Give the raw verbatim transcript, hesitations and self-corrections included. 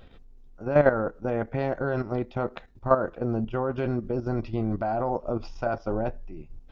There, they apparently took part in the Georgian-Byzantine Battle of Sasireti.